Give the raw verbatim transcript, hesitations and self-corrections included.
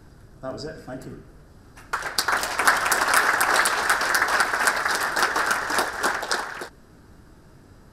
That was it. Thank you.